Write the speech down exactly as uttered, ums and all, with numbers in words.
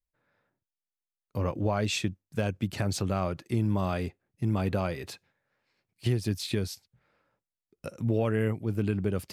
or why should that be canceled out in my in my diet? Because it's just water with a little bit of